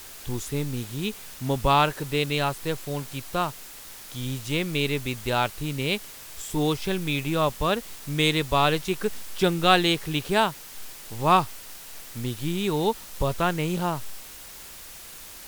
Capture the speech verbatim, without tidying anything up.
तुसें मिगी मबारख देने आस्तै फोन कीता की जे मेरे विद्यार्थी ने सोशल मीडिया उप्पर मेरे बारे च इक चंगा लेख लिखेआ? वाह्, मिगी ओह् पता नेईं हा।